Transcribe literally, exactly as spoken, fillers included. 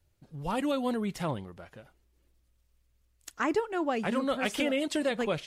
Why do I want a retelling, Rebecca? I don't know why you I don't know. I can't answer that like, question.